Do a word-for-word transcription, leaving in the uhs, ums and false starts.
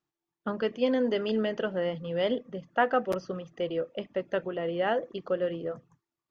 Aunque tienen de mil metros de desnivel, destaca por su misterio, espectacularidad y colorido.